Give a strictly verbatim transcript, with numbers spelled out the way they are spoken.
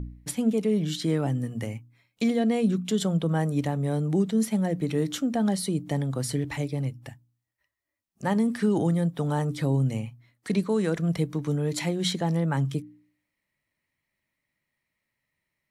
생계를 유지해 왔는데 일 년에 육 주 정도만 일하면 모든 생활비를 충당할 수 있다는 것을 발견했다. 나는 그 오 년 동안 겨우내 그리고 여름 대부분을 자유시간을 만끽